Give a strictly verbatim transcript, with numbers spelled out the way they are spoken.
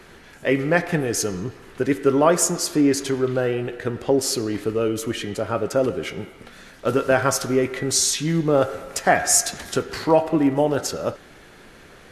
a mechanism that if the licence fee is to remain compulsory for those wishing to have a television, uh, that there has to be a consumer test to properly monitor